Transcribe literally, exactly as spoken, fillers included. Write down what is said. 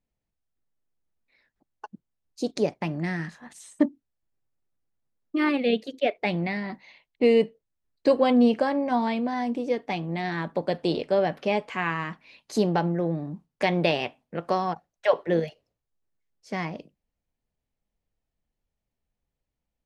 ขี้เกียจแต่งหน้าค่ะ ง่ายเลยขี้เกียจแต่งหน้าคือทุกวันนี้ก็น้อยมากที่จะแต่งหน้าปกติก็แบบแค่ทาครีมบำรุงกันแดดแล้วก็จบเลยใช่